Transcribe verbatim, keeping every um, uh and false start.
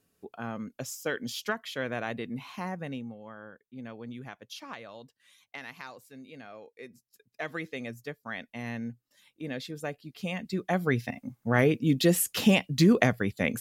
um, a certain structure that I didn't have anymore. You know, when you have a child and a house and, you know, it's everything is different. And, you know, she was like, you can't do everything, right? You just can't do everything.